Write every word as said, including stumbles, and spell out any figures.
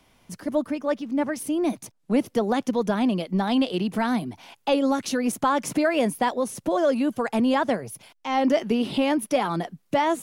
It's Cripple Creek like you've never seen it, with delectable dining at nine eighty Prime, a luxury spa experience that will spoil you for any others, and the hands-down best